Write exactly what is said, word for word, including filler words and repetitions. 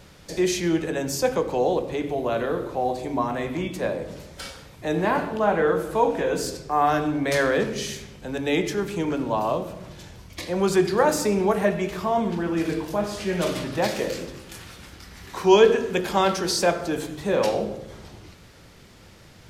issued an encyclical, a papal letter called Humanae Vitae. And that letter focused on marriage and the nature of human love and was addressing what had become really the question of the decade. Could the contraceptive pill